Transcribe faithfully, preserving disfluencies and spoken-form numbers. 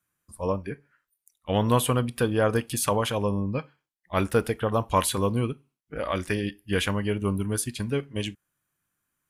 falan diye. Ama ondan sonra bir yerdeki savaş alanında Alita tekrardan parçalanıyordu. Ve Alita'yı yaşama geri döndürmesi için de mecbur